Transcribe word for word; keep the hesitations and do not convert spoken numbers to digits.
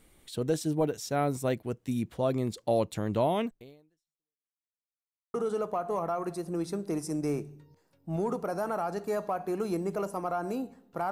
So this is what it sounds like with the plugins all turned on. మూడు రోజుల పాటు హడావుడి చేసిన విషయం తెలిసిందే. మూడు ప్రధాన రాజకీయ పార్టీలు ఎన్నికల సమరాన్ని